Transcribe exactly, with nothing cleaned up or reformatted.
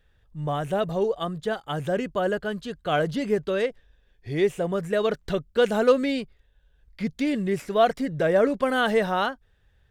माझा भाऊ आमच्या आजारी पालकांची काळजी घेतोय हे समजल्यावर थक्क झालो मी. किती निःस्वार्थी दयाळूपणा आहे हा.